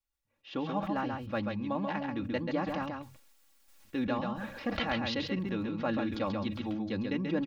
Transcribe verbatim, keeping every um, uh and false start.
số hotline và những món ăn được đánh giá cao. Từ đó, khách hàng sẽ tin tưởng và lựa chọn dịch vụ dẫn đến doanh